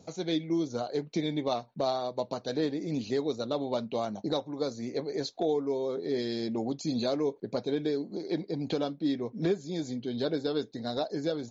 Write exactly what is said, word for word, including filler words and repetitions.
asebeyiluza ekuthenini babhadalele indleko zalabo bantwana ikakhulukazi esikolo lokuthi njalo bebhadalele emtholampilo lezinye izinto njalo ziyabe zidingaka